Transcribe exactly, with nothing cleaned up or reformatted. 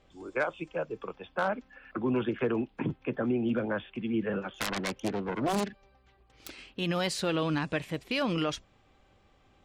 moi gráfica, de protestar. Algunos dijeron que también iban a escribir en la sábana "quiero dormir". Y no es solo una percepción, los